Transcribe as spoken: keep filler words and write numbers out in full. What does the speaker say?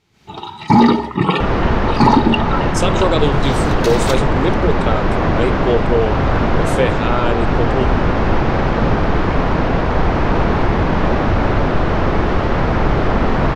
Sabe, jogador de futebol faz o primeiro contrato, aí compra um Ferrari, compra um...